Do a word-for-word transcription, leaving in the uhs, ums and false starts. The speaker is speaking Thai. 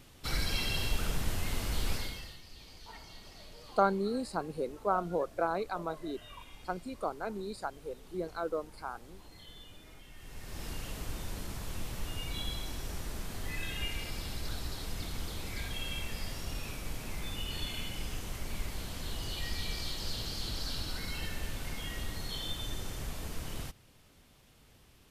ตอนนี้ฉันเห็นความโหดร้ายอำมหิตทั้งที่ก่อนหน้านี้ฉันเห็นเพียงอารมณ์ขัน